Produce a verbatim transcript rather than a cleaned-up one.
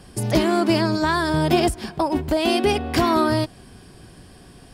Still being loudest, oh baby, call it.